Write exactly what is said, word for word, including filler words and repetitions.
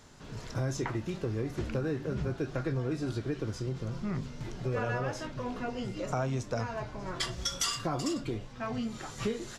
Ah, secretito, ya viste, está, de, está, está que nos lo dice su secreto la señorita, ¿no? Mm. Calabaza con jawinque. Ahí está. Con jawinque. Jawinca. ¿Qué?